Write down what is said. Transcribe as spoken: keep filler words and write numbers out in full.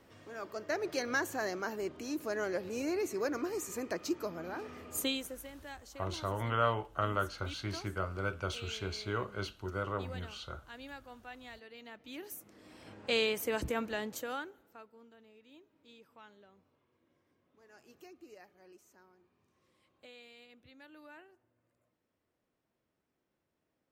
Bueno, contame quién más, además de ti, fueron los líderes, y bueno, más de sesenta chicos, ¿verdad? Sí, sesenta... El segon grau en l'exercici del dret d'associació és poder reunir-se. A mi m'acompanya Lorena Pierce, eh, Sebastián Planchón, Facundo Negrín y Juan Long. Bueno, ¿y qué actividades realizaban? Eh, en primer lugar...